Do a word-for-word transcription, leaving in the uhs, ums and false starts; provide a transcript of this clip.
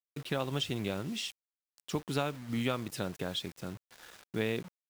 kiralama şeyin gelmiş. Çok güzel büyüyen bir trend gerçekten. Ve